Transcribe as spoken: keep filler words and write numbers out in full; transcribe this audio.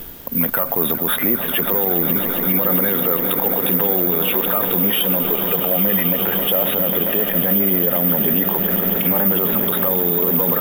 nekako zaposliti, čeprav moram reči, da tako kot je bilo že v startu mišljeno, da bomo imeli nekaj časa na pretek, da ni ravno veliko. Moram reči, da sem postal dobra